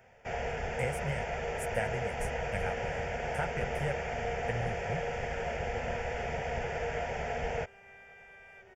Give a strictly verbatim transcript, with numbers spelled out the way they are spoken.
S เนี่ย steadiness นะครับถ้าเปรียบเทียบเป็นหนู